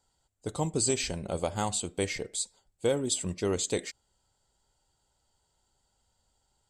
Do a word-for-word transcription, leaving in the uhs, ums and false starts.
The composition of a House of Bishops varies from jurisdiction.